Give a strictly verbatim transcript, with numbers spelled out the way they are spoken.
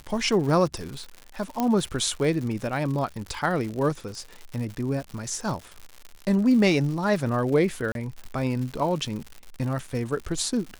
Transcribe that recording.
Partial relatives have almost persuaded me that I am not entirely worthless in a duet myself, and we may enliven our wayfaring by indulging in our favorite pursuit.